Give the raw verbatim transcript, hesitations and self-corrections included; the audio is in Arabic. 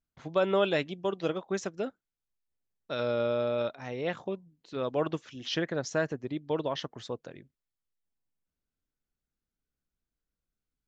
المفروض بقى ان هو اللي هيجيب برضه درجات كويسه في ده آه هياخد برضه في الشركه نفسها تدريب برضه عشر كورسات تقريبا.